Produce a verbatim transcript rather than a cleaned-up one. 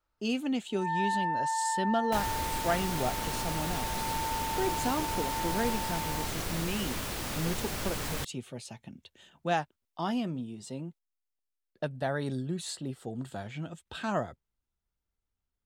even if you're using a similar framework to someone else. For example, a great example of this is me, and we'll talk productivity for a second, where I am using a very loosely formed version of Paro.